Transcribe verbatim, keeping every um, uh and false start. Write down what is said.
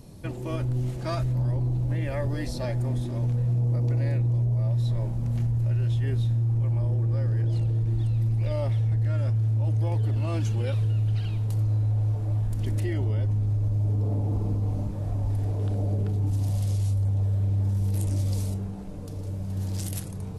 foot cotton rope. Me, I recycle, so I've been in it a little while, so I just use one of my old lariats. Uh, I got a old broken lunge whip to cue with.